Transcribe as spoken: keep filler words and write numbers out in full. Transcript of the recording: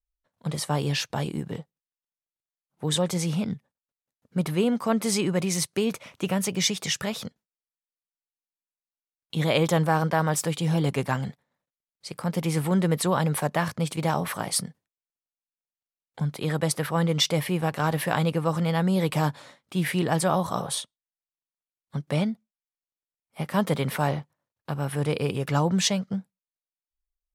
und es war ihr speiübel. Wo sollte sie hin? Mit wem konnte sie über dieses Bild die ganze Geschichte sprechen? Ihre Eltern waren damals durch die Hölle gegangen. Sie konnte diese Wunde mit so einem Verdacht nicht wieder aufreißen. Und ihre beste Freundin Steffi war gerade für einige Wochen in Amerika, die fiel also auch aus. Und Ben? Er kannte den Fall, aber würde er ihr Glauben schenken?